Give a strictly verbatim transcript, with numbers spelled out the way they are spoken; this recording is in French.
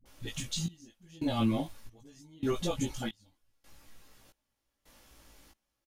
est utilisé plus généralement pour désigner l'auteur d'une trahison.